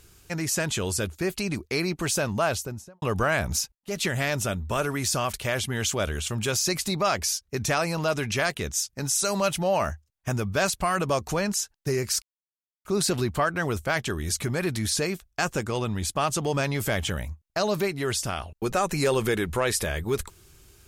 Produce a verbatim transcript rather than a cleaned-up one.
and essentials at fifty to eighty percent less than similar brands. Get your hands on buttery soft cashmere sweaters from just sixty bucks, Italian leather jackets, and so much more. And the best part about Quince, they exclusively partner with factories committed to safe, ethical, and responsible manufacturing. Elevate your style without the elevated price tag with